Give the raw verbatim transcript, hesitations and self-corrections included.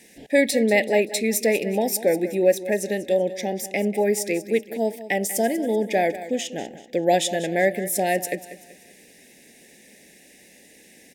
Putin met late Tuesday in Moscow with U S President Donald Trump's envoy Steve Witkoff and son-in-law Jared Kushner. The Russian and American sides